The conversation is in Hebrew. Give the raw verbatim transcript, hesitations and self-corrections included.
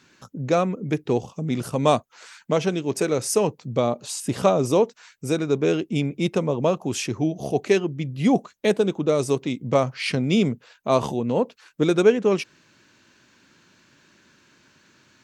גם בתוך המלחמה. מה שאני רוצה לעשות בשיחה הזאת, זה לדבר עם איתמר מרקוס, שהוא חוקר בדיוק את הנקודה הזאת בשנים האחרונות, ולדבר איתו על...